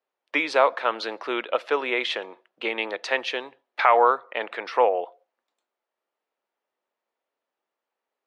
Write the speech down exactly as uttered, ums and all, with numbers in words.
These outcomes include affiliation, gaining attention, power, and control.